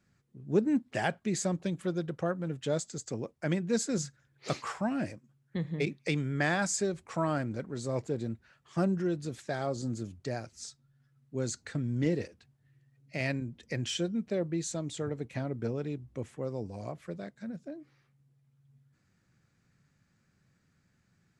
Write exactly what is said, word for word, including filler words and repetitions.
Wouldn't that be something for the Department of Justice to look? I mean, this is a crime, mm-hmm. a, a massive crime that resulted in hundreds of thousands of deaths was committed. And, and shouldn't there be some sort of accountability before the law for that kind of thing?